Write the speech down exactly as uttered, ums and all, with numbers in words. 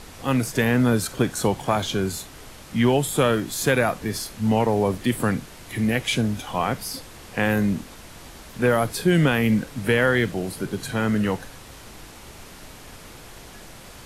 understand those clicks or clashes, you also set out this model of different connection types, and there are two main variables that determine your